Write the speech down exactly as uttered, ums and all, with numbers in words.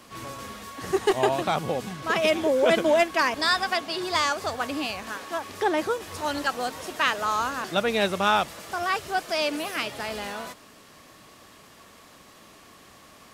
อ๋อครับผมมาเอ็นหมูเอ็นหมูเอ็นไก่น่าจะเป็นปีที่แล้วประสบอุบัติเหตุค่ะเกิดอะไรขึ้นชนกับรถสิบแปดล้อค่ะแล้วเป็นไงสภาพตอนแรกคิดว่าตัวเองไม่หายใจแล้ว